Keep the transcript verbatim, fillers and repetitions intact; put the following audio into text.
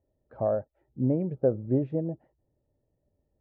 car named the Vision